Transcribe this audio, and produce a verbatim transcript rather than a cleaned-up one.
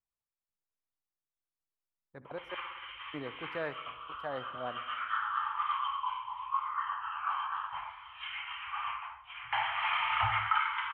¿Te parece? Mire, escucha esta, escucha esta, dale.